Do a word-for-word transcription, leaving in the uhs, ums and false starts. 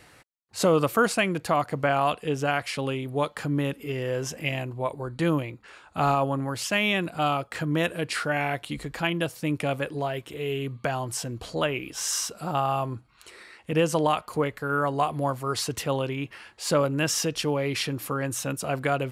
So the first thing to talk about is actually what commit is and what we're doing. Uh, when we're saying uh, commit a track, you could kind of think of it like a bounce in place. Um, it is a lot quicker, a lot more versatility. So in this situation, for instance, I've got a